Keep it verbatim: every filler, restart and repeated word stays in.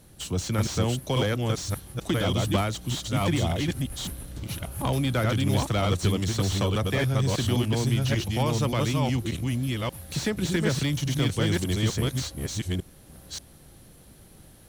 vacinação, coleta, cuidados básicos e triagem. A unidade administrada pela Missão Saúde da Terra recebeu o nome de Rosa Balém Ilken, que sempre esteve à frente de campanhas beneficentes.